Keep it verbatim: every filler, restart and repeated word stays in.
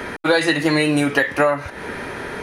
guys ये देखिए मेरी न्यू ट्रैक्टर